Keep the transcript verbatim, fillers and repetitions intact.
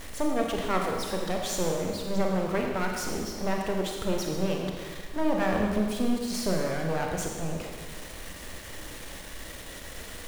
Some wretched hovels for the Dutch sailors, resembling great boxes, and after which the place was named, lay about in confused disorder on the opposite bank.